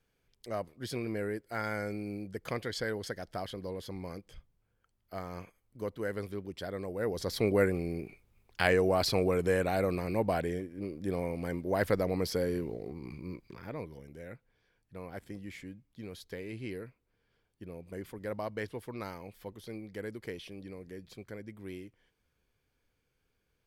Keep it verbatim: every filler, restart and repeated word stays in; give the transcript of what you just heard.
uh, recently married, and the contract said it was like a thousand dollars a month. Uh, go to Evansville, which I don't know where it was. That's somewhere in Iowa, somewhere there. I don't know, nobody. You know, my wife at that moment said, well, I don't go in there. You know, I think you should, you know, stay here. You know, maybe forget about baseball for now. Focus on get education. You know, get some kind of degree.